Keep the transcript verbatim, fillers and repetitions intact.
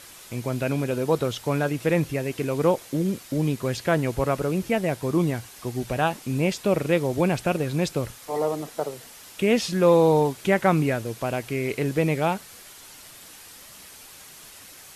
En cuanto a número de votos, con la diferencia de que logró un único escaño por la provincia de A Coruña, que ocupará Néstor Rego. Buenas tardes, Néstor. Hola, buenas tardes. ¿Qué es lo que ha cambiado para que el B N G